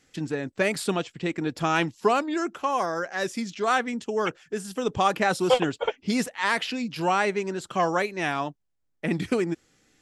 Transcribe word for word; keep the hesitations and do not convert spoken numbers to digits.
And thanks so much for taking the time from your car as he's driving to work. This is for the podcast listeners. He's actually driving in his car right now and doing